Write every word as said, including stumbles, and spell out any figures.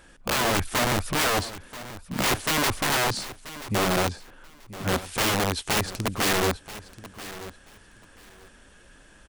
My fellow flyers, my fellow flyers, he yelled, and fell on his face to the ground.